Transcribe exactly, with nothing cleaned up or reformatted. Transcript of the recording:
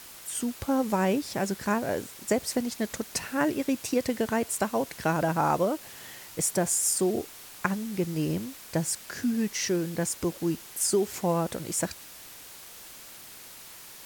super weich. Also gerade, selbst wenn ich eine total irritierte, gereizte Haut gerade habe, ist das so angenehm. Das kühlt schön, das beruhigt sofort. Und ich sage,